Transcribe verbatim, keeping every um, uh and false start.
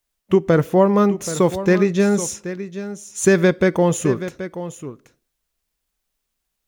To Performance Softelligence S V P Consult.